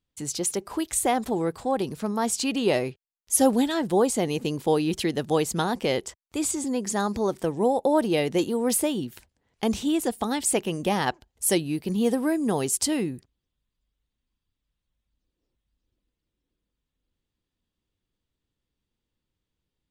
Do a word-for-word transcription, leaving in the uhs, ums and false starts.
This is just a quick sample recording from my studio. So when I voice anything for you through the Voice Market, this is an example of the raw audio that you'll receive. And here's a five second gap so you can hear the room noise too.